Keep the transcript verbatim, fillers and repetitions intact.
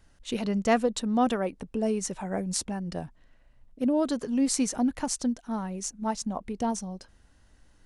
She had endeavoured to moderate the blaze of her own splendour, in order that Lucy's unaccustomed eyes might not be dazzled.